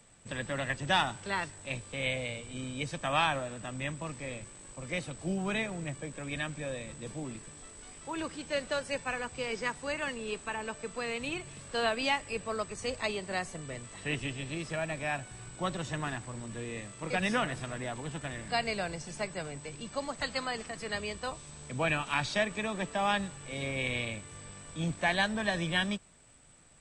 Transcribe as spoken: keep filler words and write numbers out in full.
Le pega una cachetada. Claro. Este, y eso está bárbaro también porque, porque eso cubre un espectro bien amplio de, de público. Un lujito entonces para los que ya fueron y para los que pueden ir. Todavía, eh, por lo que sé, hay entradas en venta. Sí, sí, sí, sí, se van a quedar cuatro semanas por Montevideo. Por Canelones en realidad, porque eso es Canelones. Canelones, exactamente. ¿Y cómo está el tema del estacionamiento? Eh, bueno, ayer creo que estaban eh, instalando la dinámica